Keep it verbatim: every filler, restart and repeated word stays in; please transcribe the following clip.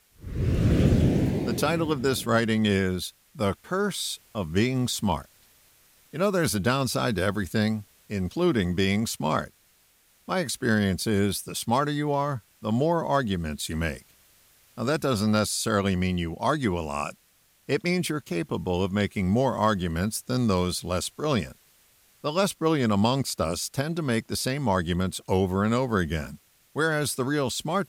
The title of this writing is The Curse of Being Smart. You know, there's a downside to everything, including being smart. My experience is the smarter you are, the more arguments you make. Now, that doesn't necessarily mean you argue a lot. It means you're capable of making more arguments than those less brilliant. The less brilliant amongst us tend to make the same arguments over and over again, whereas the real smart